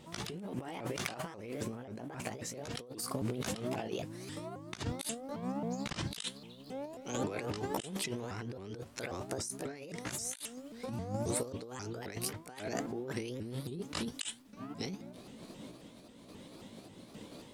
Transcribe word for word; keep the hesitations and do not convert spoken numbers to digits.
que não vai haver cavaleiro na hora da batalha, serão todos como em Cangalia. Agora eu vou continuar doando tropas pra eles. Vou doar agora aqui para o Henrique, né?